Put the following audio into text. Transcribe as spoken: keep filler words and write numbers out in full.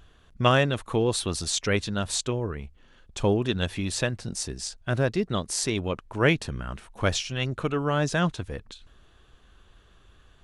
Mine, of course, was a straight enough story, told in a few sentences, and I did not see what great amount of questioning could arise out of it.